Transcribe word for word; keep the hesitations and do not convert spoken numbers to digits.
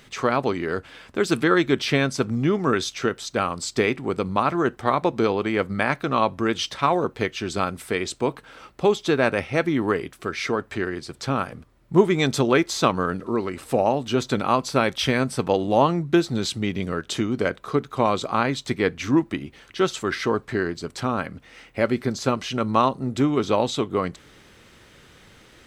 travel year, there's a very good chance of numerous trips downstate with a moderate probability of Mackinac Bridge Tower pictures on Facebook posted at a heavy rate for short periods of time. Moving into late summer and early fall, just an outside chance of a long business meeting or two that could cause eyes to get droopy just for short periods of time. Heavy consumption of Mountain Dew is also going to